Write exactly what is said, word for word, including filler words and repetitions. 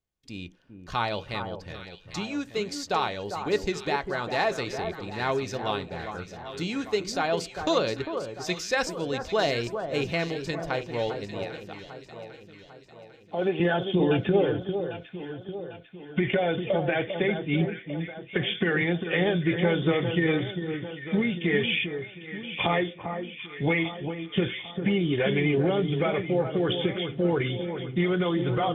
Kyle Hamilton. Do you think Styles, with his background as a safety, now he's a linebacker, do you think Styles could successfully play a Hamilton-type role in the N F L? I think he absolutely could, because of that safety experience and because of his freakish height, weight, to speed. I mean, he runs about a four four, six forty, even though he's about